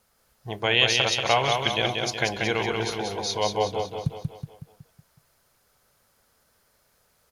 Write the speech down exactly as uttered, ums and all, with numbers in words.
Не боясь расправы, студенты скандировали слово «свобода».